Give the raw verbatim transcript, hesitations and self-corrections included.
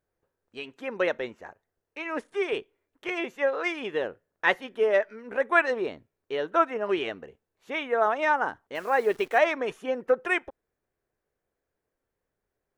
¿Y en quién voy a pensar? En usted, que es el líder. Así que recuerde bien, el dos de noviembre, seis de la mañana, en Radio T K M ciento tres.